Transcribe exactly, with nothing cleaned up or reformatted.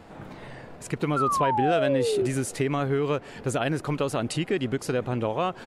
Es gibt immer so zwei Bilder, wenn ich dieses Thema höre. Das eine kommt aus der Antike, die Büchse der Pandora.